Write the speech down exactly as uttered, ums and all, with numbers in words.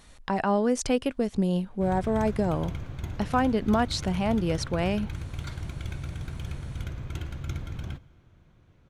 I always take it with me wherever I go. I find it much the handiest way.